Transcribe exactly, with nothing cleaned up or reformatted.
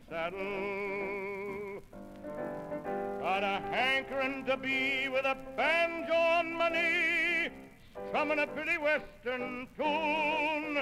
Saddle. Got a hankering to be with a banjo on my knee, strumming a pretty western tune.